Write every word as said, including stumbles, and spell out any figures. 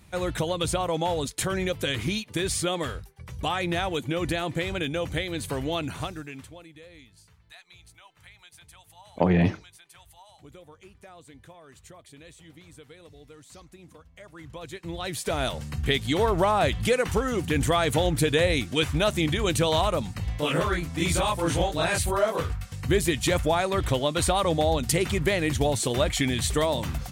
Columbus Auto Mall is turning up the heat this summer. Buy now with no down payment and no payments for one hundred twenty days. That means no payments until fall. Oh, yeah. Payments until fall. With over eight thousand cars, trucks, and S U Vs available, there's something for every budget and lifestyle. Pick your ride, get approved, and drive home today with nothing due until autumn. But hurry, these offers won't last forever. Visit Jeff Weiler Columbus Auto Mall and take advantage while selection is strong.